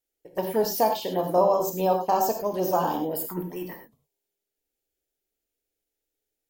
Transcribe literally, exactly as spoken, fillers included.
the first section of Lowell's neoclassical design was completed.